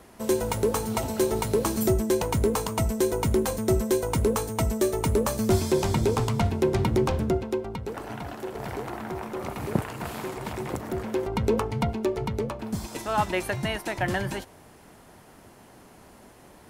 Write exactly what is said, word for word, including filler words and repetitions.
आप देख सकते हैं इसमें कंडेंसेशन